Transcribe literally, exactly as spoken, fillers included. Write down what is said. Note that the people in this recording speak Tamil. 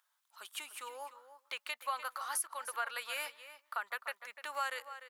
ஐயோ, டிக்கெட் வாங்க காசு கொண்டு வரலையே, கண்டக்டர் திட்டுவாரு.